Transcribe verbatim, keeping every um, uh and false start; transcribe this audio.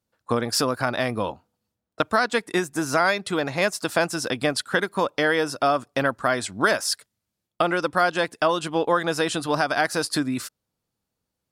Quoting SiliconANGLE, the project is designed to enhance defenses against critical areas of enterprise risk. Under the project, eligible organizations will have access to the